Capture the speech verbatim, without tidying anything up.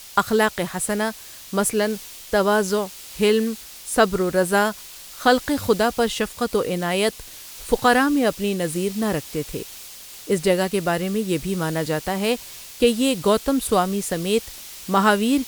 اخلاق حسنہ مثلاً تواضع، حلم، صبر و رضا، خلق خدا پر شفقت و عنایت فقراء میں اپنی نظیر نہ رکھتے تھے۔ اس جگہ کے بارے میں یہ بھی مانا جاتا ہے کہ یہ گوتم سوامی سمیت مہاویر